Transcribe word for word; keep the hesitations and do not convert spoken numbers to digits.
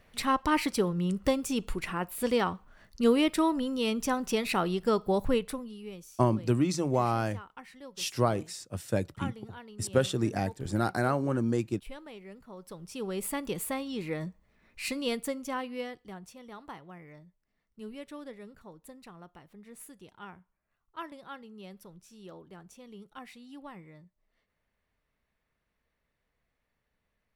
差八十九名登记普查资料。纽约州明年将减少一个国会众议院席位。Um, the reason why strikes affect people, especially actors, and I, and I don't want to make it. 全美人口总计为 三点三亿人，十年增加约两千两百万人。纽约州的人口增长了 百分之四点二， 二零二零年总计有两千零二十一万人。